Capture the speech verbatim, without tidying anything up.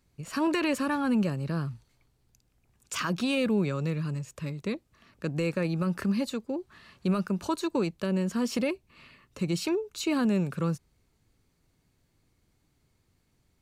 상대를 사랑하는 게 아니라 자기애로 연애를 하는 스타일들. 그러니까 내가 이만큼 해주고 이만큼 퍼주고 있다는 사실에 되게 심취하는 그런